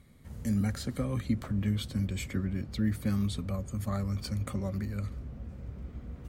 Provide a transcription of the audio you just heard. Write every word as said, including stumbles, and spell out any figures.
In Mexico, he produced and distributed three films about the violence in Colombia.